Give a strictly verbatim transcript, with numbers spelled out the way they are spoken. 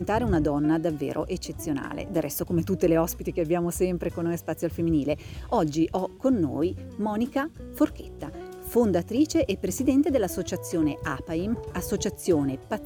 una donna davvero eccezionale. Del resto, come tutte le ospiti che abbiamo sempre con noi a Spazio al Femminile, oggi ho con noi Monica Forchetta, fondatrice e presidente dell'associazione APAIM, Associazione